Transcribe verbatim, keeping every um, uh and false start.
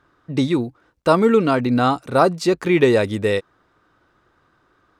ಕಬಡ್ಡಿಯು ತಮಿಳುನಾಡಿನ ರಾಜ್ಯ ಕ್ರೀಡೆಯಾಗಿದೆ.